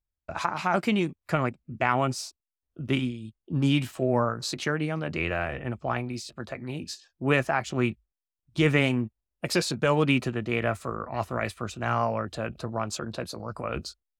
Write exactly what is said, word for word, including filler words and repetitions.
how, how can you kind of like balance the need for security on the data and applying these different techniques with actually giving accessibility to the data for authorized personnel or to, to run certain types of workloads?